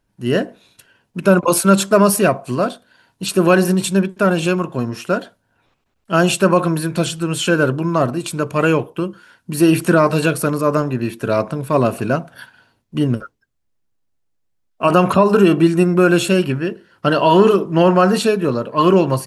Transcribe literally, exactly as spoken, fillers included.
diye. Bir tane basın açıklaması yaptılar. İşte valizin içine bir tane jammer koymuşlar. Ha işte bakın bizim taşıdığımız şeyler bunlardı. İçinde para yoktu. Bize iftira atacaksanız adam gibi iftira atın falan filan. Bilmem. Adam kaldırıyor bildiğin böyle şey gibi. Hani ağır normalde şey diyorlar. Ağır olması